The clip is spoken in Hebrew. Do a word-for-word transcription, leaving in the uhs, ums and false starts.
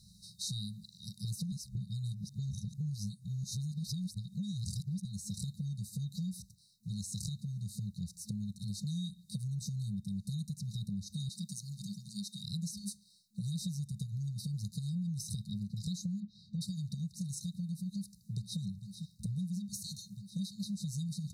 שהרצון לספור עליהם מספר החברות זה שזה לא סיימת, החברות זה לשחק מאוד בפורקראפט ולשחק מאוד בפורקראפט. זאת אומרת, אלה שני כיוונים שונים, אתה נותן את עצמך, אתה משקיע, יש לך את הזמן ואתה יכול להשקיע עד הסוף, יש לזה את התגמול המסוים, זה קיים במשחק, אבל ככה שונה, יש לך גם את האופציה לשחק מאוד בפורקראפט בקיל. אתה מבין? וזה בסדר. יש אנשים שזה מה שאנחנו